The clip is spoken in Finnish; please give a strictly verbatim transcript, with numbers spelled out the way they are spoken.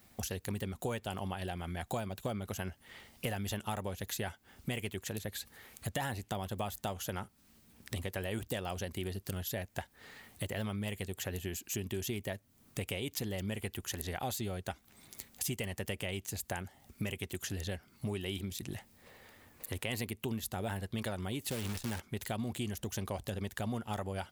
eli miten me koetaan oma elämämme ja koemme, koemmeko sen elämisen arvoiseksi ja merkitykselliseksi. Ja tähän sitten tavan se vastauksena, niin tälleen yhteenlauseen tiivistettynä olisi se, että, että elämän merkityksellisyys syntyy siitä, että tekee itselleen merkityksellisiä asioita siten, että tekee itsestään merkityksellisen muille ihmisille. Eli ensinnäkin tunnistaa vähän, että minkälainen mä itse olen ihmisenä, mitkä on mun kiinnostuksen kohteita, mitkä on mun arvoja